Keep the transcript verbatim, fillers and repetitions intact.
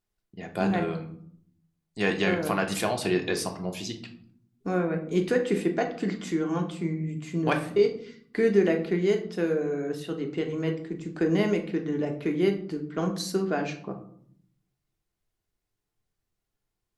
Il y a pas de Ouais. il y a il y Ouais, a enfin, ouais. la différence, elle est elle est simplement physique. Ouais, ouais et toi, tu fais pas de culture, hein? Tu tu ne Ouais. fais que de la cueillette, heu, sur des périmètres que tu connais, mais que de la cueillette de plantes sauvages, quoi?